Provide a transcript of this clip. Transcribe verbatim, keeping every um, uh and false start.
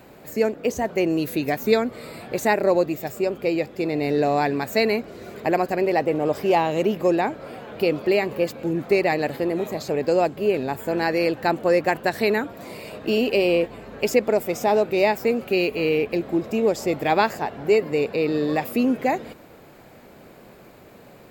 esa tecnificación, esa robotización que ellos tienen en los almacenes. Hablamos también de la tecnología agrícola que emplean, que es puntera en la región de Murcia, sobre todo aquí en la zona del campo de Cartagena, y eh, ese procesado que hacen que eh, el cultivo se trabaja desde el, la finca.